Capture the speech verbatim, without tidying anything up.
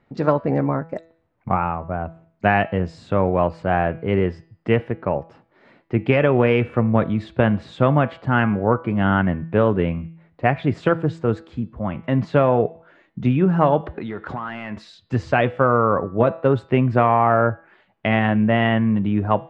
developing their market. Wow, Beth, that is so well said. It is difficult to get away from what you spend so much time working on and building to actually surface those key points. And so do you help your clients decipher what those things are? And then do you help